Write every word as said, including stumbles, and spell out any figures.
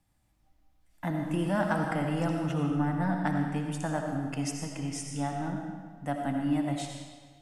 Antiga alqueria musulmana en temps de la conquesta cristiana, depenia d'Aixet.